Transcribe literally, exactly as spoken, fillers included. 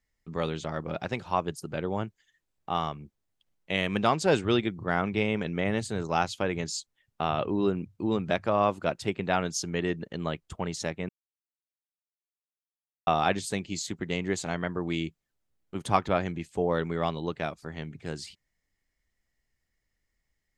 the brothers are, but I think Hobbit's the better one. Um, and Mendonça has really good ground game, and Manis in his last fight against uh Ulan Ulanbekov got taken down and submitted in like twenty seconds. Uh, I just think he's super dangerous, and I remember we we've talked about him before, and we were on the lookout for him because he